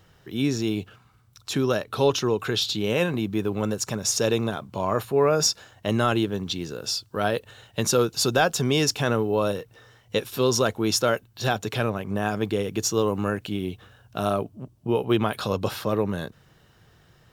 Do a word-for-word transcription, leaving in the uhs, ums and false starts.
easy to let cultural Christianity be the one that's kind of setting that bar for us and not even Jesus, right? And so so that to me is kind of what it feels like we start to have to kind of like navigate. It gets a little murky, uh, what we might call a befuddlement.